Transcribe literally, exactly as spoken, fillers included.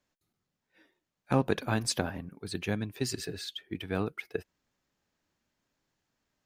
Albert Einstein was a German physicist who developed the